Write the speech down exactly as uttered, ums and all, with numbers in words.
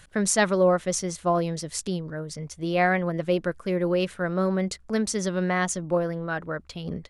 From several orifices, volumes of steam rose into the air, and when the vapor cleared away for a moment, glimpses of a mass of boiling mud were obtained.